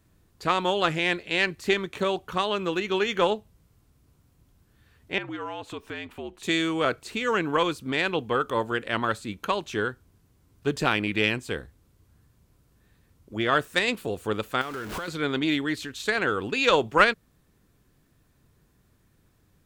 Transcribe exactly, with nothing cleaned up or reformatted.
Tom Olahan and Tim Kilcullen, the Legal Eagle. And we are also thankful to uh, Tyr and Rose Mandelberg over at M R C Culture, the Tiny Dancer. We are thankful for the founder and president of the Media Research Center, Leo Brent.